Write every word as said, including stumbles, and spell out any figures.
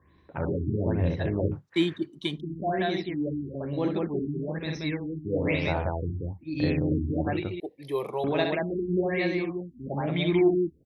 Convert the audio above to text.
Bueno, sí, quien sabe que un golpe puede haber sido violento. Y yo robo la tecnología de mi grupo,